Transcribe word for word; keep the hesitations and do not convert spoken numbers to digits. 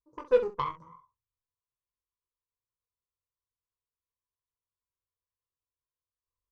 친구들이 많아요.